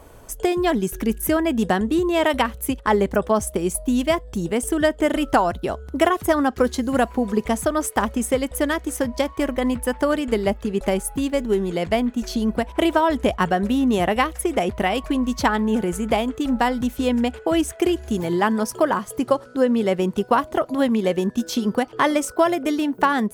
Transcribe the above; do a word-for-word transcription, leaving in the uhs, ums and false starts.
Sostegno all'iscrizione di bambini e ragazzi alle proposte estive attive sul territorio. Grazie a una procedura pubblica sono stati selezionati soggetti organizzatori delle attività estive duemilaventicinque rivolte a bambini e ragazzi dai tre ai quindici anni residenti in Val di Fiemme o iscritti nell'anno scolastico duemilaventiquattro duemilaventicinque alle scuole dell'infanzia,